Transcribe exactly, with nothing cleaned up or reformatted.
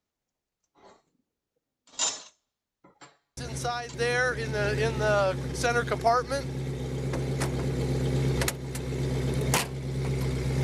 Inside there in the in the center compartment.